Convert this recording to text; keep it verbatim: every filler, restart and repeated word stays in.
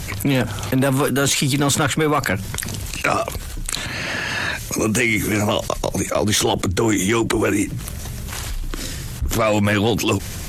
Ja, en daar, daar schiet je dan 's nachts mee wakker? Ja. Dan denk ik weer al, al, die, al die slappe dode jopen waar die vrouwen mee rondlopen.